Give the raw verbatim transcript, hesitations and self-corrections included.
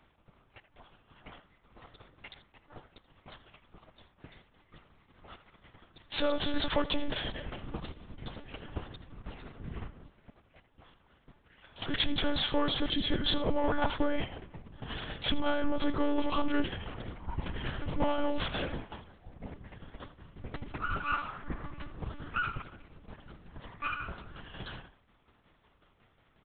So today's the fourteenth. fifteen times four is fifty-two, so I'm over halfway to my monthly goal of one hundred miles.